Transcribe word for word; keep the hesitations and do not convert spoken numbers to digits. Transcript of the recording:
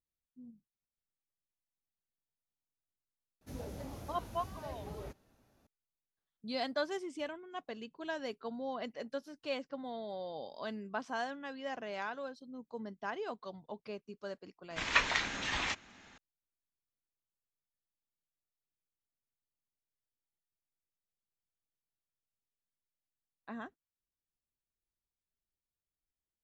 ¿A poco? Yo, entonces hicieron una película de cómo, ent- entonces, ¿qué es como en, basada en una vida real o es un documentario o, cómo- o qué tipo de película es? Ajá.